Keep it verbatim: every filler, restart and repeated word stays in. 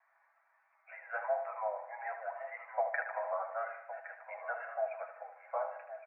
Les amendements numéros six cent quatre-vingt-neuf et neuf cent soixante-cinq